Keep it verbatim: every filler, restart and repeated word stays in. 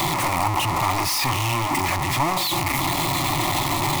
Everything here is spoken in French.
qui parlait sérieux et la défense.